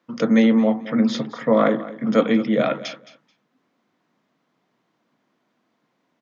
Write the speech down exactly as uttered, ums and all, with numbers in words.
The name of Prince of Troy in the Iliad.